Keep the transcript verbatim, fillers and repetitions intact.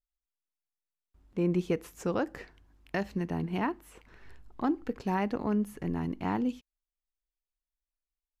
Lehn dich jetzt zurück, öffne dein Herz und begleite uns in ein ehrliches